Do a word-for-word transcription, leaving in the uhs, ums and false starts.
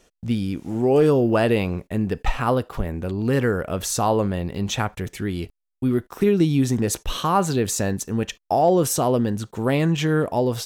the royal wedding and the palanquin, the litter of Solomon in chapter three, we were clearly using this positive sense in which all of Solomon's grandeur, all of